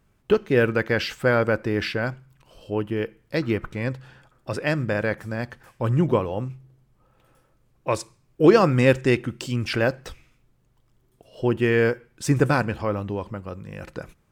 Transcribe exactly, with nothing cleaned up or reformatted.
Tök érdekes felvetése, hogy egyébként az embereknek a nyugalom az olyan mértékű kincs lett, hogy szinte bármit hajlandóak megadni érte.